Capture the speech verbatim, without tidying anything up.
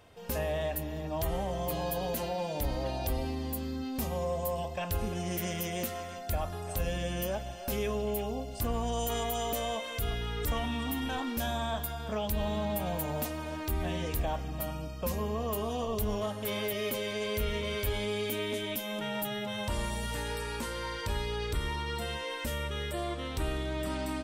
แต่งงอพอกันทีกับเสือผิวโซสมน้ำหน้าเพราะงอให้กับตัวเอง